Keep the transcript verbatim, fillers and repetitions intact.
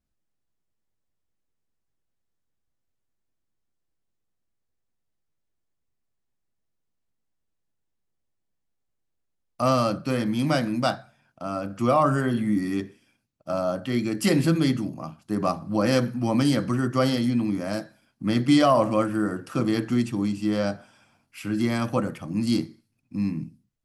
嗯，对，明白明白。呃，主要是以呃这个健身为主嘛，对吧？我也我们也不是专业运动员，没必要说是特别追求一些时间或者成绩。嗯。